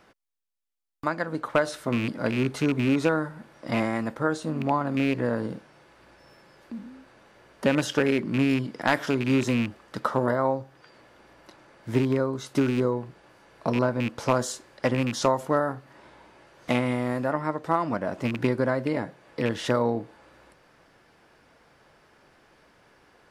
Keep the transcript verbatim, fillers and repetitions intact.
I got a request from a YouTube user, and the person wanted me to demonstrate me actually using the Corel Video Studio eleven Plus editing software, and I don't have a problem with it. I think it'd be a good idea. It'll show